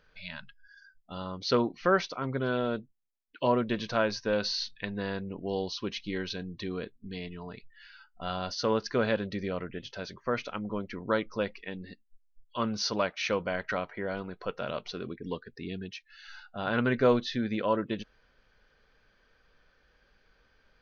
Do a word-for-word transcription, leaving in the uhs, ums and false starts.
hand. Um, so first I'm gonna auto digitize this, and then we'll switch gears and do it manually. Uh, so let's go ahead and do the auto digitizing. First I'm going to right click and unselect show backdrop here. I only put that up so that we could look at the image, uh, and I'm going to go to the auto digitize